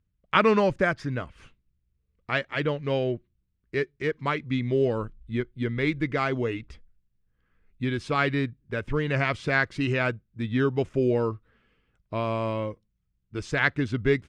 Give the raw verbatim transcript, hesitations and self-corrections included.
I don't know if that's enough. I, I don't know. It it might be more. You you made the guy wait. You decided that three and a half sacks he had the year before. Uh, the sack is a big